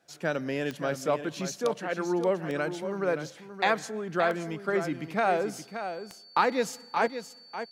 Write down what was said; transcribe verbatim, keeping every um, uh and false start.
kind of manage myself, manage but she myself, still tried to rule over me, and I just remember that just absolutely driving me crazy because I just, I just, I